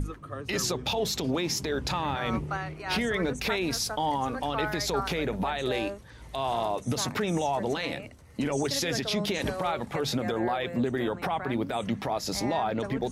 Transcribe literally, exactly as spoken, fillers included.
is supposed to waste their time yeah, hearing so a case on, on if it's okay to violate uh, the supreme law of the land, you know, which says that you can't deprive a person of their life, liberty, or property without due process of law. I know people